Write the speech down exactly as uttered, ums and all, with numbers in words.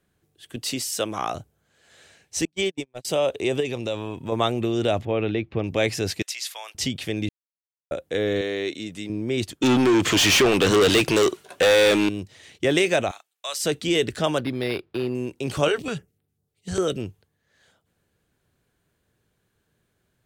skulle tisse så meget. Så giver de mig så, jeg ved ikke, om der var hvor mange derude, der har prøvet at ligge på en brix, og skal tisse foran ti kvindelige øh, i din mest ydmyge position, der hedder ligge ned. Øh, jeg ligger der, og så giver det, kommer de med en, en kolbe, hvad hedder den?